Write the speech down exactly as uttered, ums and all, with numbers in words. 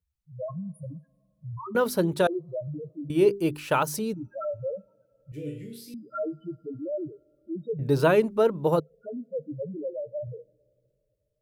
मानव संचालित वाहनों के लिए एक शासी दिया है जो यूसीआई की तुलना में उनके डिज़ाइन पर बहुत कम प्रतिबंध लगाता है।